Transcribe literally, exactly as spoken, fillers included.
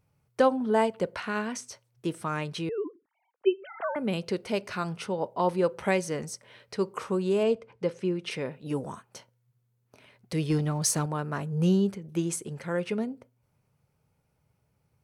Don't let the past define you. Determine to take control of your present to create the future you want. Do you know someone might need this encouragement?